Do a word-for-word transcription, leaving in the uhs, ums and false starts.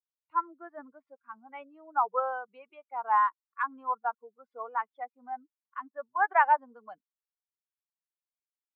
थाम गोजोन गोसोखांहोनायनि उनावबो बे बेकारा आंनि अर्डारखौ गोसोआव लाखियाखैमोन। आं जोबोद रागा जोंदोंमोन।